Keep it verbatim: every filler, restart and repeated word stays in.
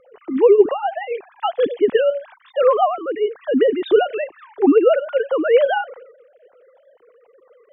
Volgare, असंच चित्र सर्व गावांमध्ये सध्या दिसू लागले. उमेदवार अर्ज मर्यादा